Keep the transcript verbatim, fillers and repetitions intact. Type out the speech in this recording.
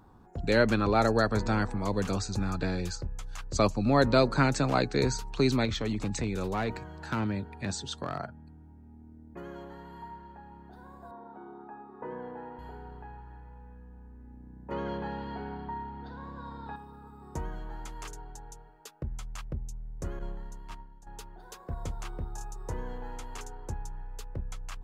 There have been a lot of rappers dying from overdoses nowadays. So for more dope content like this, please make sure you continue to like, comment, and subscribe.